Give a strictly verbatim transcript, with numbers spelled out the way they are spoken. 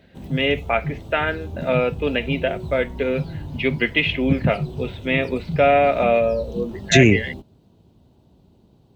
में पाकिस्तान अ, तो नहीं था बट जो ब्रिटिश रूल था उसमें उसका अ, वो दिखाया जी। गया है।